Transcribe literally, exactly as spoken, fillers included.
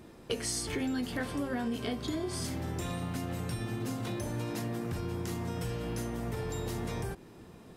Extremely careful around the edges.